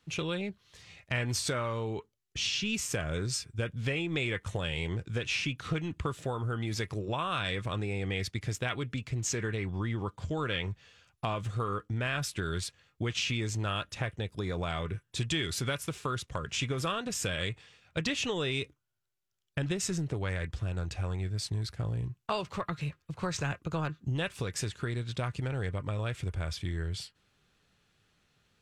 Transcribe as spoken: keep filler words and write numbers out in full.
essentially. And so she says that they made a claim that she couldn't perform her music live on the A M As because that would be considered a re-recording of her masters, which she is not technically allowed to do. So that's the first part. She goes on to say, additionally, and this isn't the way I'd plan on telling you this news, Colleen. Oh, of course. Okay, of course not. But go on. Netflix has created a documentary about my life for the past few years.